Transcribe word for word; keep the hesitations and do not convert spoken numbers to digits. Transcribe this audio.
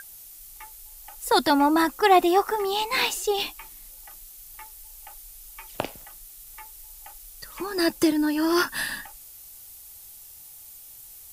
外も真っ暗でよく見えないし。どうなってるのよ。